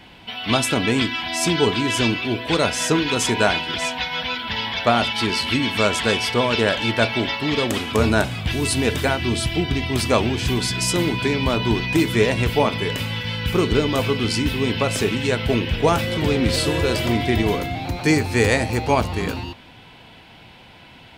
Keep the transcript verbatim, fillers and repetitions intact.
mas também simbolizam o coração das cidades. Partes vivas da história e da cultura urbana, os mercados públicos gaúchos são o tema do T V E Repórter, programa produzido em parceria com quatro emissoras do interior. T V E Repórter.